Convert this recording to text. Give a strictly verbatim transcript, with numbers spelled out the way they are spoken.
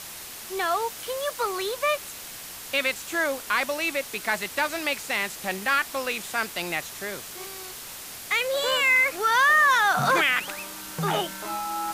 No, can you believe it? If it's true, I believe it because it doesn't make sense to not believe something that's true. I'm here! Whoa!